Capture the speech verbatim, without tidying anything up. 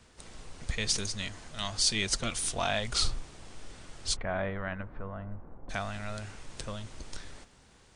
Paste it as new. And I'll see it's got flags. Sky, random filling, tiling rather, tilling.